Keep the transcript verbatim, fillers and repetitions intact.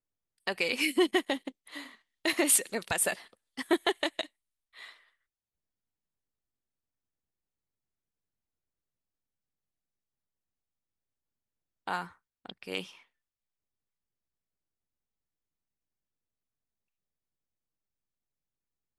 Ok. Suele pasar. Ah, ok.